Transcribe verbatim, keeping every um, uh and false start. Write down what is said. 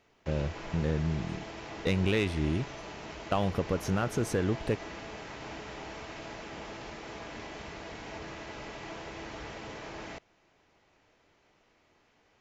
englezii s-au încăpățânat să se lupte